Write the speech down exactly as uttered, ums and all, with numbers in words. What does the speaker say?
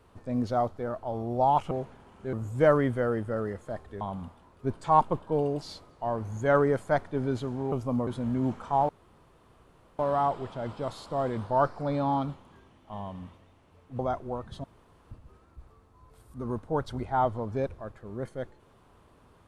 things out there, a lot of, they're very, very, very effective. Um, the topicals are very effective as a rule. Of them, there's a new collar out, which I've just started Barkley on. Um, well, that works. The reports we have of it are terrific.